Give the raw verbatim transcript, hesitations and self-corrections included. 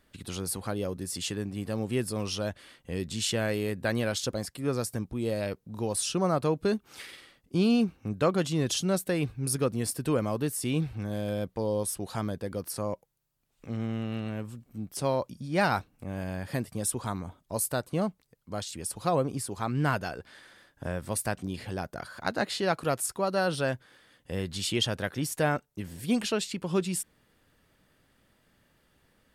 Ci, którzy słuchali audycji siedem dni temu, wiedzą, że dzisiaj Daniela Szczepańskiego zastępuje głos Szymona Tołpy. I do godziny trzynastej, zgodnie z tytułem audycji, posłuchamy tego, co, co ja chętnie słucham ostatnio, właściwie słuchałem i słucham nadal w ostatnich latach. A tak się akurat składa, że dzisiejsza tracklista w większości pochodzi z